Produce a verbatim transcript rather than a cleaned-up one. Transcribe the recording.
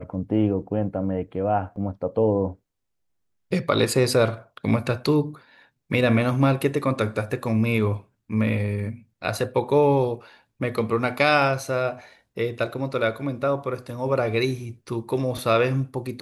contigo, cuéntame de qué vas, cómo está todo. Épale, César, ¿cómo estás tú? Mira, menos mal que te contactaste conmigo. Me, hace poco me compré una casa, eh, tal como te lo había comentado, pero está en obra gris. Y tú, como sabes un poquito